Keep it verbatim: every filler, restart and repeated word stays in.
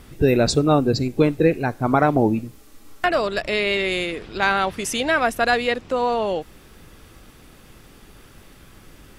de la zona donde se encuentre la cámara móvil. Claro, eh, la oficina va a estar abierto